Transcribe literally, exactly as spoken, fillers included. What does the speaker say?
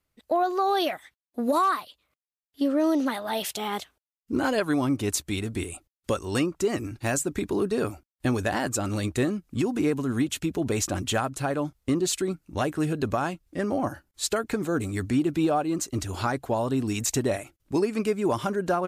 or a lawyer. Why? You ruined my life, Dad. Not everyone gets B two B, but LinkedIn has the people who do. And with ads on LinkedIn, you'll be able to reach people based on job title, industry, likelihood to buy, and more. Start converting your B two B audience into high-quality leads today. We'll even give you a one hundred dollars